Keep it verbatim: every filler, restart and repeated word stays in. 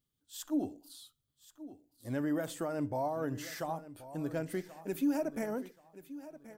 schools. Schools. In every restaurant and bar and shop in the country. And if you had a parent, and if you had a parent